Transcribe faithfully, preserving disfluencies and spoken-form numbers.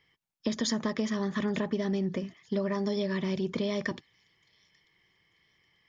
Estos ataques avanzaron rápidamente, logrando llegar a Eritrea y capturar